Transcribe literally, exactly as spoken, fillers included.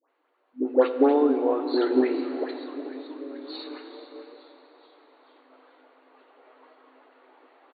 The boy was relieved.